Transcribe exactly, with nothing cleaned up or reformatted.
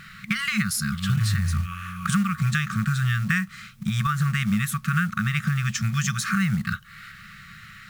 일, 이였어요. 전체에서. 그 정도로 굉장히 강타전이었는데 이번 상대인 미네소타는 아메리칸 리그 중부지구 사 위입니다.